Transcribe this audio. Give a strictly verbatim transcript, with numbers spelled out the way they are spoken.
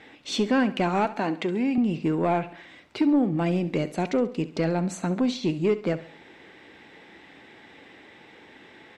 시간 갸가탄 주유니 교와 투무 마인베 자조기 델람 상부시 유대